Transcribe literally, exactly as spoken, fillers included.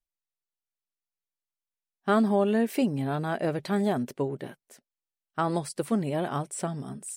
Han håller fingrarna över tangentbordet. Han måste få ner allt sammans.